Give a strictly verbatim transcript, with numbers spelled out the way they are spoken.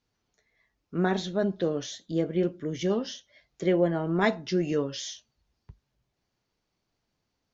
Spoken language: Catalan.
Març ventós i abril plujós treuen el maig joiós.